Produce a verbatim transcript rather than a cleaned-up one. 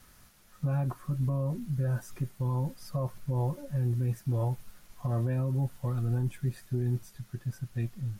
Flag football, basketball, softball, and baseball are available for elementary students to participate in.